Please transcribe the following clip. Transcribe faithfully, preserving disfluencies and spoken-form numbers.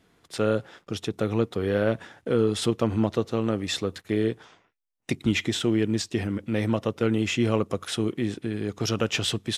chce, prostě takhle to je, jsou tam hmatatelné výsledky. Ty knížky jsou jedny z těch nejhmatatelnějších, ale pak jsou i jako řada časopisů